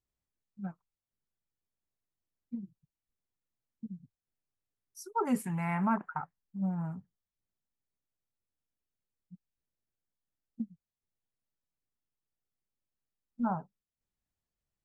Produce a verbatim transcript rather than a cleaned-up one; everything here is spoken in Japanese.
うんうんうんそうですね。まだ。うん。うんまあ、